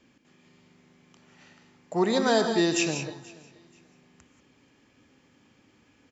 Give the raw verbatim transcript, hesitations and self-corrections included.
куриная печень